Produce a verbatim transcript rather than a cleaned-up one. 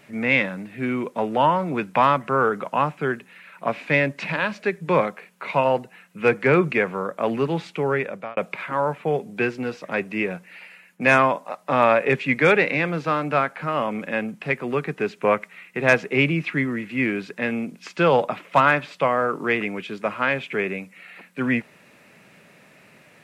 man who, along with Bob Burg, authored a fantastic book called The Go-Giver, a little story about a powerful business idea. Now, uh, if you go to Amazon dot com and take a look at this book, it has eighty-three reviews and still a five-star rating, which is the highest rating. The re-